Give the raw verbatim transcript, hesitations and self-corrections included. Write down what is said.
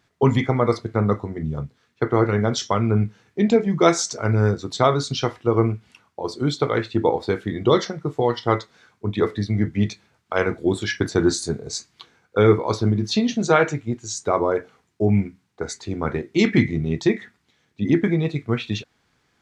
und wie kann man das miteinander kombinieren. Ich habe da heute einen ganz spannenden Interviewgast, eine Sozialwissenschaftlerin aus Österreich, die aber auch sehr viel in Deutschland geforscht hat und die auf diesem Gebiet eine große Spezialistin ist. Äh, aus der medizinischen Seite geht es dabei um das Thema der Epigenetik. Die Epigenetik möchte ich